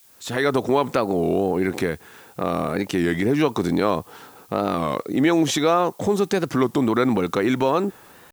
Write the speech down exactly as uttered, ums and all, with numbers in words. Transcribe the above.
자기가 더 고맙다고 이렇게 아, 이렇게 얘기를 해주었거든요. 아, 임영웅 씨가 콘서트에서 불렀던 노래는 뭘까? 일 번